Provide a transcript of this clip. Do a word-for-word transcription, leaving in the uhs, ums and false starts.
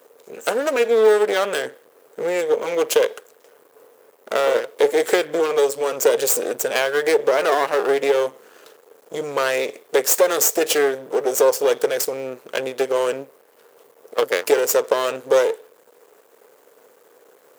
I don't know, maybe we're already on there. I'm gonna go, I'm gonna go check. Uh, it, it could be one of those ones that just, it's an aggregate, but I know on iHeartRadio, you might, like, Stun on Stitcher is also, like, the next one I need to go and okay. get us up on, but